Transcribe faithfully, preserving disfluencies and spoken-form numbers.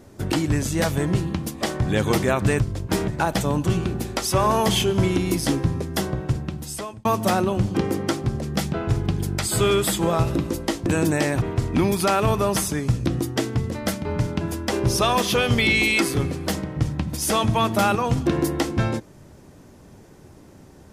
qui les y avait mis les regardait attendris, sans chemise, sans pantalon. Ce soir, d'un air, nous allons danser, sans chemise, sans pantalon.